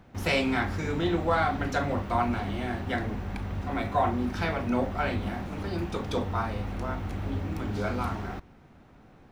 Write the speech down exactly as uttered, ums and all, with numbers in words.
เซ็งอ่ะคือไม่รู้ว่ามันจะหมดตอนไหนอ่ะอย่างสมัยก่อนมีไข้หวัดนกอะไรเงี้ยมันก็ยังจบจบไปว่านี่เหมือนเรื้อรังอ่ะ